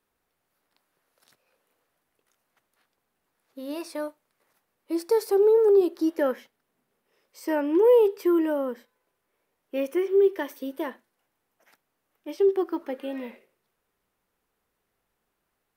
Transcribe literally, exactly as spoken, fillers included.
Y eso. Estos son mis muñequitos. Son muy chulos. Y esta es mi casita. Es un poco pequeña.